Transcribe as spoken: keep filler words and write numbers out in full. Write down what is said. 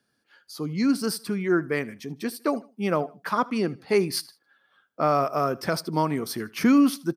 So use this to your advantage, and just don't, you know, copy and paste uh, uh, testimonials here. Choose the